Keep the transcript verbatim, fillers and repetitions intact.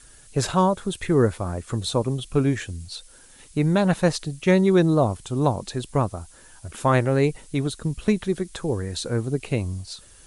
His heart was purified from Sodom's pollutions. He manifested genuine love to Lot, his brother, and finally he was completely victorious over the kings.